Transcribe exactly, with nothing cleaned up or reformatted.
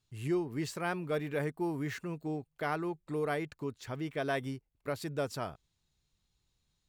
यो विश्राम गरिरहेको विष्णुको कालो क्लोराइटको छविका लागि प्रसिद्ध छ।